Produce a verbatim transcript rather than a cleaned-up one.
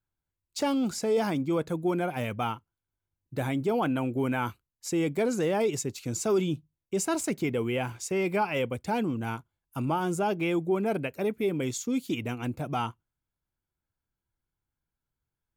Can sai ya hangi wata gonar ayaba. Da hangen wannan gona, sai ya garzaya ya isa cikin sauri. Isarsa ke da wuya sai ya ga ayaba ta nuna, amma an zagaye gonar da ƙarfe mai suki idan an taɓa.